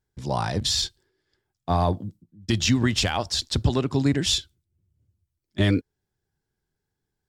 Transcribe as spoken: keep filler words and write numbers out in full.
lives. Uh, did you reach out to political leaders? And